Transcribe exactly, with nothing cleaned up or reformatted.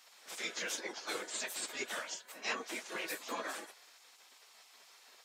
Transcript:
Features include six speakers, an M P three decoder,